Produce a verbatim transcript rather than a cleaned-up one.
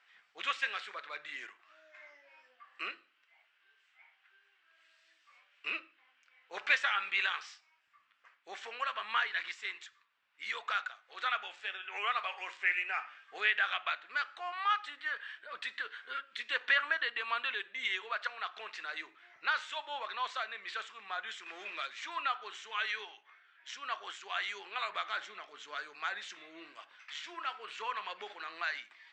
Ozosenga so bato ba diero. Hmm? Hmm? Opesa ambulance. Ofongola ba mai na kisentu. Yo kaka, ozana ba orphelina, ba orphelina, oedaka bato. Mais comment tu tu te tu te permets de demander le diero ba tanga na compte na yo. Na zobo wa na osa ne mission sur Marius Mounga. Jouna ko zoyo. Jouna ko zoyo. Ngala ba ka jouna ko zoyo. Marius Mounga. Jouna ko zona maboko na ngai.